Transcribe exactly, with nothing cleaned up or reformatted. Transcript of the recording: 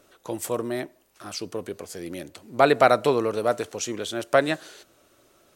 conforme a su propio procedimiento. Vale para todos los debates posibles en España.